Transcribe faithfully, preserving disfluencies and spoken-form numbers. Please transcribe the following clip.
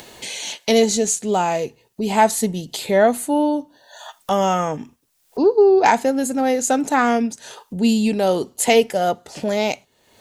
And it's just like, we have to be careful. Um, ooh, I feel this in a way. Sometimes we, you know, take a plant